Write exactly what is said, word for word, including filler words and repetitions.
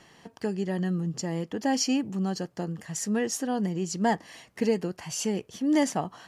합격이라는 문자에 또다시 무너졌던 가슴을 쓸어내리지만 그래도 다시 힘내서